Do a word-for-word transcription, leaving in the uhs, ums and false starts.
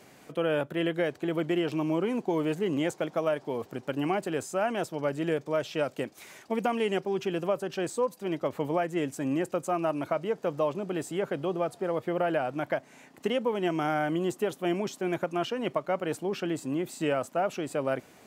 которая прилегает к левобережному рынку, увезли несколько ларьков. Предприниматели сами освободили площадки. Уведомления получили двадцать шесть собственников. Владельцы нестационарных объектов должны были съехать до двадцать первого февраля. Однако к требованиям Министерства имущественных отношений пока прислушались не все оставшиеся ларьки.